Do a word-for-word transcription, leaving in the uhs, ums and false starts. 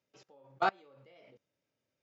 for buy your dad